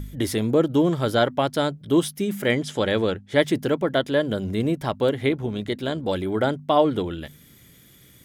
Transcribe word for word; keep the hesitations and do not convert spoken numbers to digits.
December दोन हजार पांचांत 'दोस्ती फ्रँड्स फॉरएव्हर' ह्या चित्रपटांतल्या नंदिनी थापर हे भुमिकेंतल्यान बॉलिवूडांत पावल दवरलें.